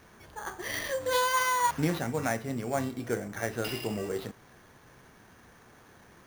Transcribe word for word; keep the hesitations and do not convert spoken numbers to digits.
你有想过哪一天你万一一个人开车是多么危险？